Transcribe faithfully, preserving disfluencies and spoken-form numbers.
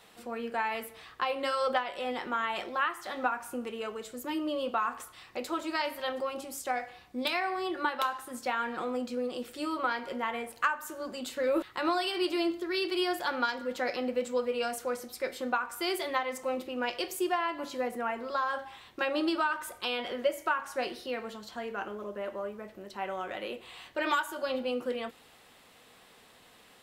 for you guys. I know that in my last unboxing video, which was my Mimi box, I told you guys that I'm going to start narrowing my boxes down and only doing a few a month, and that is absolutely true. I'm only going to be doing three videos a month, which are individual videos for subscription boxes, and that is going to be my Ipsy bag, which you guys know I love, my Mimi box, and this box right here, which I'll tell you about in a little bit. Well, you read from the title already. But I'm also going to be including a